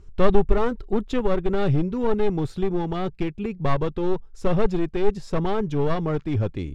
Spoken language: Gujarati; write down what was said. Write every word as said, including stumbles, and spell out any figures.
તદુપરાંત ઉચ્ચ વર્ગના હિન્દુ અને મુસ્લિમોમાં કેટલીક બાબતો સહજ રીતે જ સમાન જોવા મળતી હતી.